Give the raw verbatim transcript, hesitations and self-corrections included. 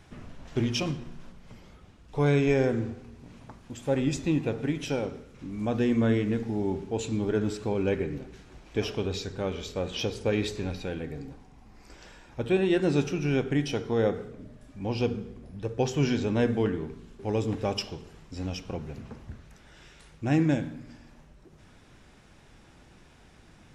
pričom koja je u stvari istinita priča, mada ima i neku posebnu vrednost kao legenda. Teško da se kaže šta je istina, šta je legenda. A to je jedna začuđujuća priča koja može da posluži za najbolju polaznu tačku za naš problem. Naime,